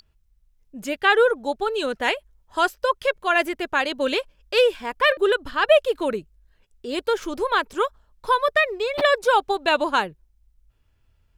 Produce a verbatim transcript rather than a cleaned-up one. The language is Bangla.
যে কারুর গোপনীয়তায় হস্তক্ষেপ করা যেতে পারে বলে এই হ্যাকারগুলো ভাবে কী করে? এ তো শুধুমাত্র ক্ষমতার নির্লজ্জ অপব্যবহার!